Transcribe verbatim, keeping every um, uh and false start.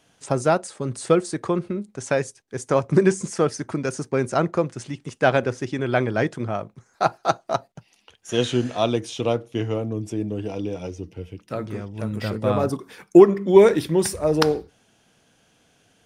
Versatz von zwölf Sekunden. Das heißt, es dauert mindestens zwölf Sekunden, dass es bei uns ankommt. Das liegt nicht daran, dass wir hier eine lange Leitung haben. Sehr schön. Alex schreibt, wir hören und sehen euch alle. Also perfekt. Danke. Ja, Dankeschön. Also, und Uhr, ich muss also